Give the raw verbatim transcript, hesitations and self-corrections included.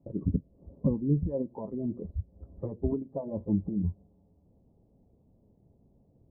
Provincia de Corrientes, República de Argentina.